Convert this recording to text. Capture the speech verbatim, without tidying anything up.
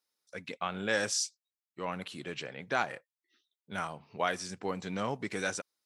again, unless you're on a ketogenic diet. Now, why is this important to know? Because as